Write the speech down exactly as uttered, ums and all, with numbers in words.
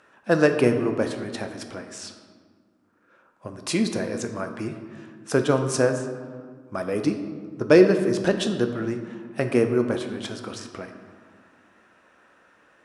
and let Gabriel Betteridge have his place. On the Tuesday, as it might be, Sir John says, "My lady, the bailiff is pensioned liberally, and Gabriel Betteridge has got his play."